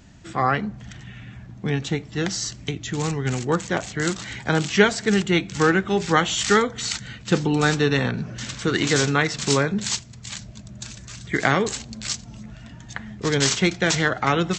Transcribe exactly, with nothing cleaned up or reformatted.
Fine. We're going to take this eight two one, we're going to work that through, and I'm just going to take vertical brush strokes to blend it in so that you get a nice blend throughout. We're going to take that hair out of the